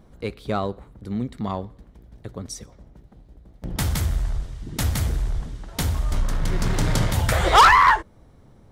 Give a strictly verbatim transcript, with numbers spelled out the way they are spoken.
é que algo de muito mal aconteceu.